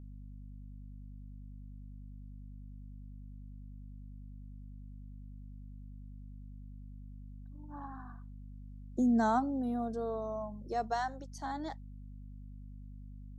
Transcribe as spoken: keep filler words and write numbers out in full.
İnanmıyorum. Ya, ben bir tane